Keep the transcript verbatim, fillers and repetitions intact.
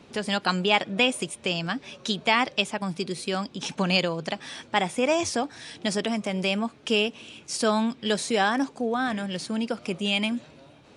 sino cambiar de sistema, quitar esa Constitución y poner otra. Para hacer eso, nosotros entendemos que son los ciudadanos cubanos los únicos que tienen